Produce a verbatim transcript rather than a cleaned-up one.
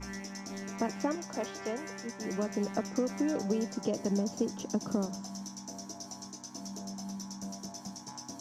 but some question if it was an appropriate way to get the message across.